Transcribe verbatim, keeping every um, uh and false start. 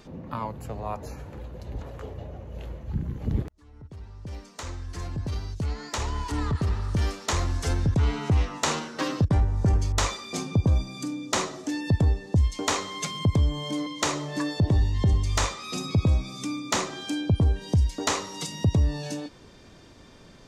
out a lot.